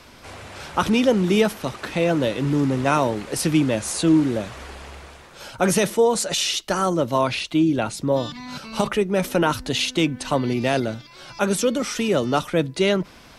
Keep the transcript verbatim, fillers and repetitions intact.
Ach níl an líafach chéine in nún na ngáil is a bhí me súla. Agus é fós a stála bhar stíl as má, thocraigh me fanachta stig tamlín eile, agus rud ar shrial nach raibh déan